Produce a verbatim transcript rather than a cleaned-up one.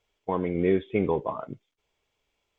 forming new single bonds.